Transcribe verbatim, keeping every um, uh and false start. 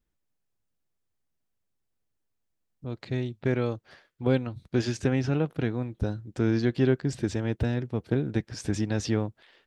Ok, pero bueno, pues usted me hizo la pregunta, entonces yo quiero que usted se meta en el papel de que usted sí nació